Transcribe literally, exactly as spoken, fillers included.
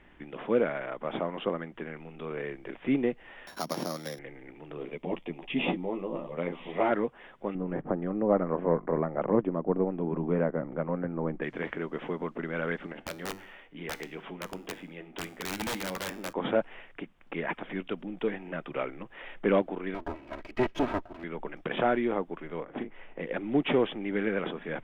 fuera, ha pasado no solamente en el mundo de, del cine, ha pasado en, en el mundo del deporte muchísimo, ¿no? Ahora es raro cuando un español no gana los Roland Garros. Yo me acuerdo cuando Bruguera ganó en el noventa y tres, creo que fue por primera vez un español, y aquello fue un acontecimiento increíble, y ahora es una cosa que, que hasta cierto punto es natural, ¿no? Pero ha ocurrido con arquitectos, ha ocurrido con empresarios, ha ocurrido, en fin, eh, en muchos niveles de la sociedad.